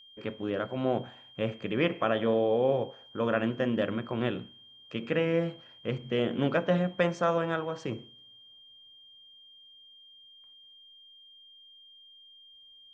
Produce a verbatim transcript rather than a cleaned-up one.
que pudiera como escribir para yo lograr entenderme con él. ¿Qué crees? Este, ¿nunca te has pensado en algo así?